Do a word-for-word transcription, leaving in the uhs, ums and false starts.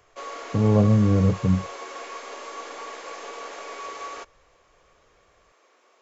Allah'ım yarabbim.